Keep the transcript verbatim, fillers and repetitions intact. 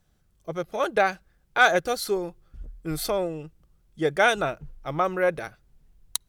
Ɔpɛpɔn da a ɛtɔ so nson yɛ Ghana amammerɛ da.